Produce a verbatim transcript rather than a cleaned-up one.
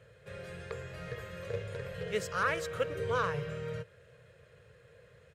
His eyes couldn't lie.